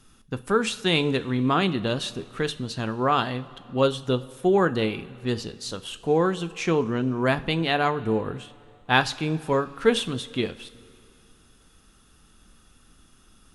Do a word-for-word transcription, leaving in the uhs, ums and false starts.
The first thing that reminded us that Christmas had arrived was the four-day visits of scores of children rapping at our doors, asking for Christmas gifts.